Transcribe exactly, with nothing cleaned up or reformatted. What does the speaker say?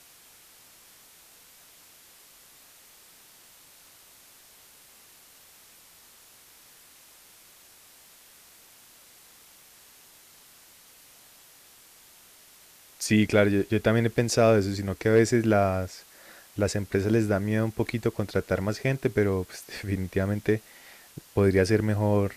Sí, claro, yo, yo también he pensado eso, sino que a veces las, las empresas les da miedo un poquito contratar más gente, pero pues, definitivamente podría ser mejor